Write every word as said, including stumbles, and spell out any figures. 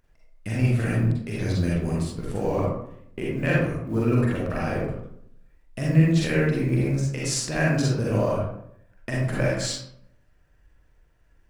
Any friend it has met once before, it never will look at a bribe. And in charity meetings, it stands at the door and collects